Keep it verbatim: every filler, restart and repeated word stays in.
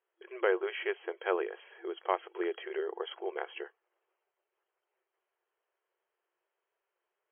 written by Lucius Sempelius, who was possibly a tutor or schoolmaster.